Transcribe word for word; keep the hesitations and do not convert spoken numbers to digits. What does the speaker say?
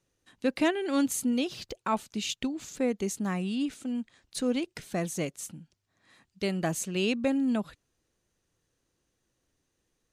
Wir können uns nicht auf die Stufe des Naiven zurückversetzen, denn das Leben noch